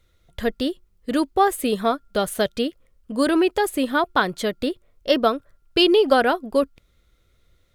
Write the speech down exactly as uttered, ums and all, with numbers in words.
ଆଠଟି, ରୂପ ସିଂହ ଦଶଟି, ଗୁରୁମିତ ସିଂହ ପାଞ୍ଚଟି ଏବଂ ପିନିଗର ଗୋ